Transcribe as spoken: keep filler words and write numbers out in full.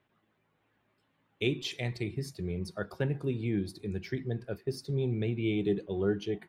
H antihistamines are clinically used in the treatment of histamine-mediated allergic